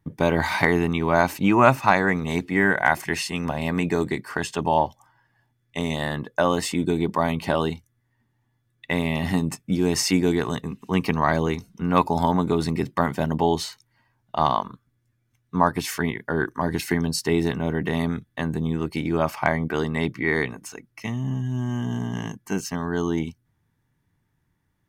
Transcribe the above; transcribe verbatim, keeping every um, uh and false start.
better hire than U F. U F hiring Napier after seeing Miami go get Cristobal and L S U go get Brian Kelly and U S C go get Lincoln Riley and Oklahoma goes and gets Brent Venables. Um, Marcus Free or Marcus Freeman stays at Notre Dame, and then you look at U F hiring Billy Napier, and it's like uh, it doesn't really